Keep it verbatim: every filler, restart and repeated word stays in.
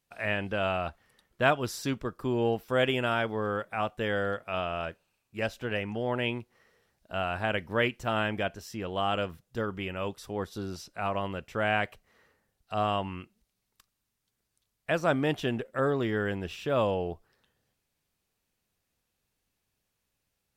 And uh, that was super cool. Freddie and I were out there uh, yesterday morning. Uh, had a great time. Got to see a lot of Derby and Oaks horses out on the track. Um, as I mentioned earlier in the show,